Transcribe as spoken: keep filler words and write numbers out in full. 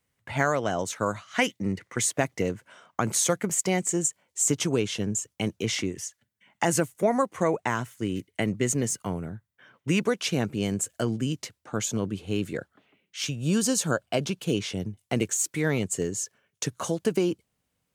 parallels her heightened perspective on circumstances, situations, and issues. As a former pro athlete and business owner, Libra champions elite personal behavior. She uses her education and experiences to cultivate